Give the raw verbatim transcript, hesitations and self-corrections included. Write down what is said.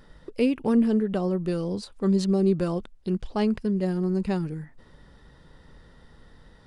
Eight one hundred dollar bills from his money belt and planked them down on the counter.